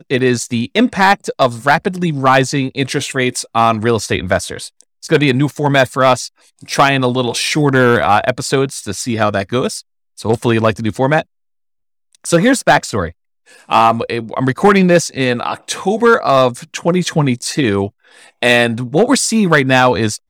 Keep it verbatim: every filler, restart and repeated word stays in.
It is the impact of rapidly rising interest rates on real estate investors. It's going to be a new format for us, trying a little shorter uh, episodes to see how that goes. So hopefully you like the new format. So here's the backstory. Um, I'm recording this in October of twenty twenty-two. And what we're seeing right now is